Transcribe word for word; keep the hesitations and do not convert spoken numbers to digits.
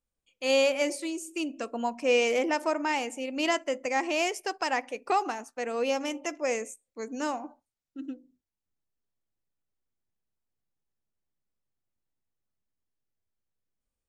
Eh, es su instinto, como que es la forma de decir, mira, te traje esto para que comas, pero obviamente pues, pues no.